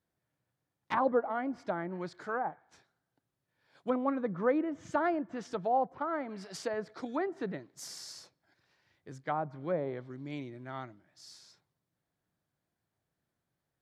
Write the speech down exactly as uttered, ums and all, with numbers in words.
Albert Einstein was correct when one of the greatest scientists of all times says coincidence is God's way of remaining anonymous.